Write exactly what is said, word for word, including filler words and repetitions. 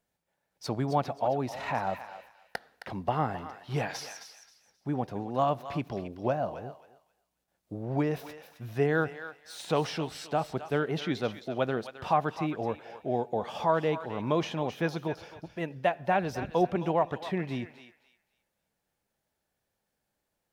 So we want to always have combined, yes, we want to love people well with their social stuff, with their issues of whether it's poverty or or, or heartache or emotional or physical. And that, that is an open door opportunity